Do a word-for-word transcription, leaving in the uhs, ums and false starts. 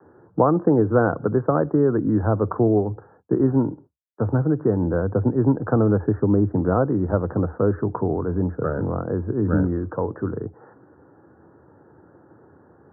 One thing is that, but this idea that you have a call that isn't doesn't have an agenda, doesn't isn't a kind of an official meeting, but the idea you have a kind of social call is interesting, right? right? Is, is right. new culturally.